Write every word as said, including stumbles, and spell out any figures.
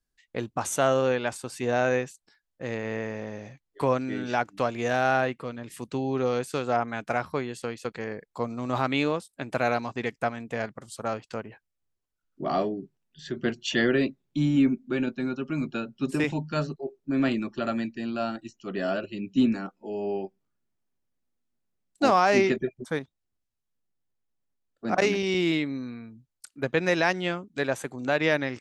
el pasado de las sociedades eh, con Ok, la sí. actualidad y con el futuro, eso ya me atrajo y eso hizo que con unos amigos entráramos directamente al profesorado de historia. Wow, súper chévere. Y bueno, tengo otra pregunta. ¿Tú te Sí, enfocas, o- me imagino, claramente en la historia de Argentina o, no, o en qué hay, te... sí, Cuéntame. hay, mm, depende del año de la secundaria en el